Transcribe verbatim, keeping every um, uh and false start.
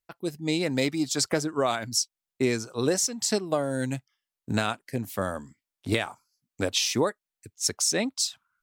with me, and maybe it's just because it rhymes, is listen to learn, not confirm. Yeah, that's short, it's succinct,